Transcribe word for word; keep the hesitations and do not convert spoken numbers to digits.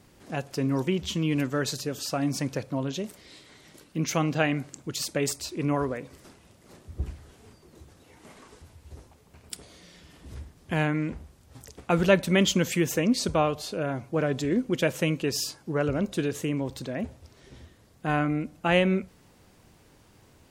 at the Norwegian University of Science and Technology in Trondheim, which is based in Norway. Um, I would like to mention a few things about uh, what I do, which I think is relevant to the theme of today. Um, I am